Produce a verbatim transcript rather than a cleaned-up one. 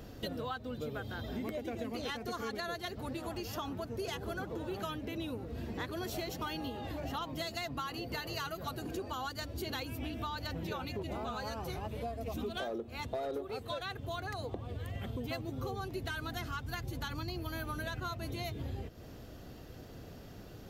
ধোয়া তুলসী পাতা। এত হাজার হাজার কোটি কোটি সম্পত্তি এখনো টু বি কন্টিনিউ, এখনো শেষ হয়নি। সব জায়গায় বাড়ি টাড়ি আরো কত কিছু পাওয়া যাচ্ছে, রাইস মিল পাওয়া যাচ্ছে, অনেক কিছু পাওয়া যাচ্ছে। সুতরাং এত চুরি করার পরেও যে মুখ্যমন্ত্রী তার মাথায় হাত রাখছে, তার মানেই মনে মনে রাখা হবে যে